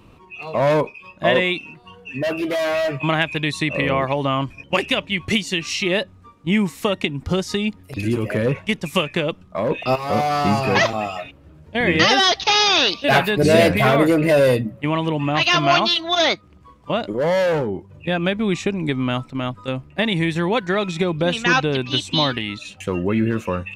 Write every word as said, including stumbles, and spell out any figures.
Oh. Eddie. Oh. Muggy down. I'm gonna have to do C P R. Oh. Hold on. Wake up, you piece of shit. You fucking pussy. Is he okay? Get the fuck up. Oh. Uh, oh he's good. There he is. I'm okay. Yeah, I did C P R. Head. You want a little mouth to mouth? I got morning wood. What? Whoa. Yeah, maybe we shouldn't give him mouth to mouth though. Any hooser, what drugs go best with the, the Smarties? So what are you here for?